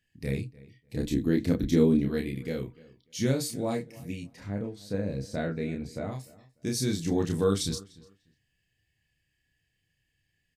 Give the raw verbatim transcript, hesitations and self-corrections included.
day. Got you a great cup of joe and you're ready to go. Just like the title says, Saturday in the South. This is Georgia Versus.